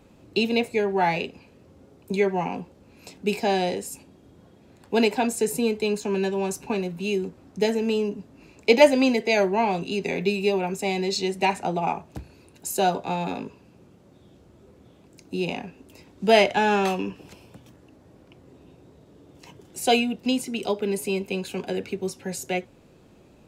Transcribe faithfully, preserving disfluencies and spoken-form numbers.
even if you're right, you're wrong. Because when it comes to seeing things from another one's point of view, doesn't mean it doesn't mean that they're wrong either. Do you get what I'm saying? It's just that's a law. So um yeah. But um so you need to be open to seeing things from other people's perspective.